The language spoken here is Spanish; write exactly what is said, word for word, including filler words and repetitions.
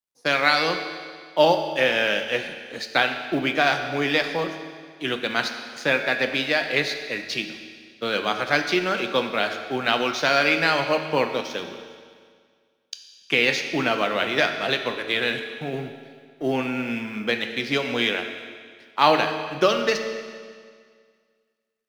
cerrados o eh, es, están ubicadas muy lejos y lo que más cerca te pilla es el chino. Entonces bajas al chino y compras una bolsa de harina a lo mejor por dos euros. Que es una barbaridad, ¿vale? Porque tienen un, un beneficio muy grande. Ahora, ¿dónde